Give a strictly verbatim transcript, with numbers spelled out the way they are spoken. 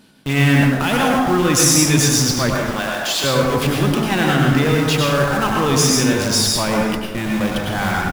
And I don't really see this as a spike in ledge. So if you're looking at it on a daily chart, I don't really see it as a spike in ledge pattern.